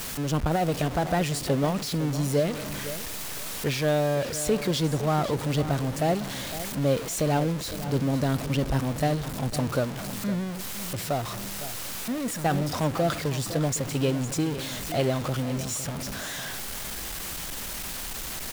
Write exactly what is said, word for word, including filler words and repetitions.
J'en parlais avec un papa justement qui me disait « Je sais que j'ai droit au congé parental, mais c'est la honte de demander un congé parental en tant qu'homme. Mmh. » C'est fort. Oui, ça montre encore que justement cette égalité, elle est encore inexistante.